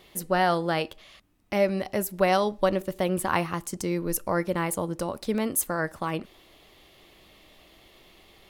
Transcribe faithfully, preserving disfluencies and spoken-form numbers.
as well. Like, um, as well, one of the things that I had to do was organise all the documents for our client.